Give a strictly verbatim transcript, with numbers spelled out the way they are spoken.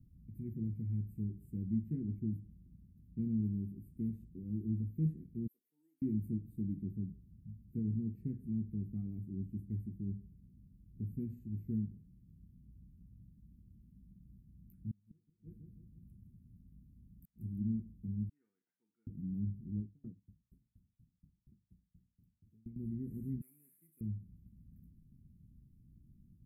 it's a different lunch. I had ceviche, which was, you know what it is, it's fish. It was a fish, it was Peruvian ceviche, so there was no chips, no tostadas. It was just basically the fish, the shrimp. I was like, you know what, I'm on keto, I'm on low carb. I'm over here ordering Domino's pizza.